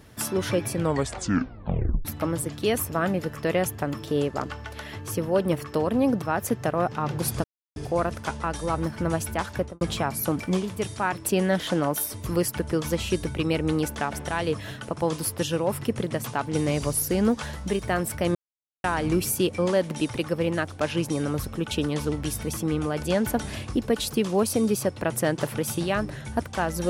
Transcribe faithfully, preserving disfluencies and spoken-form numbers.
Слушайте новости на русском языке. С вами Виктория Станкеева. Сегодня вторник, двадцать второе августа. Коротко о главных новостях к этому часу. Лидер партии Nationals выступил в защиту премьер-министра Австралии по поводу стажировки, предоставленной его сыну. Британская медсестра Люси Летби приговорена к пожизненному заключению за убийство семи младенцев, и почти восемьдесят процентов россиян отказывают